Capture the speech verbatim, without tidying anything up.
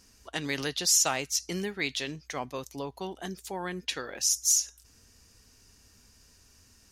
and religious sites in the region draw both local and foreign tourists.